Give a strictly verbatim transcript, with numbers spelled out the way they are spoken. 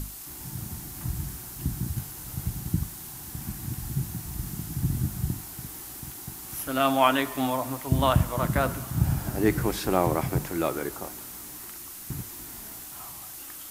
السلام عليكم ورحمة الله وبركاته. عليكم السلام ورحمة الله وبركاته.